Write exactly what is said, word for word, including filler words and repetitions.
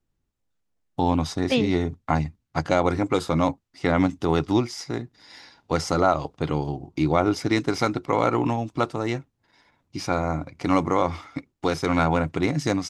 O no sé si... Sí, eh, ah, ya. Acá, por ejemplo, eso no. Generalmente o es dulce o es salado, pero igual sería interesante probar uno un plato de allá. Quizá que no lo he probado. Puede ser una buena experiencia, no